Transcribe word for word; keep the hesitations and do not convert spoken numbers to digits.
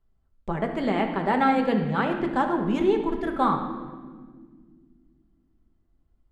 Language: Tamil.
படத்துல கதாநாயகன் நியாயத்துக்காக உயிரையே கொடுத்திருக்கான்.